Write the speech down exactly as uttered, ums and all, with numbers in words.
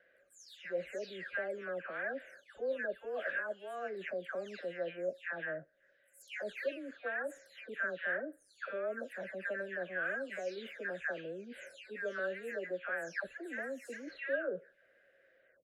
Je fais des choix alimentaires pour ne pas avoir les symptômes que j'avais avant. Je fais des choix fréquents, comme la fin de semaine dernière, d'aller chez ma famille et de manger le dessert. Absolument, c'est délicieux.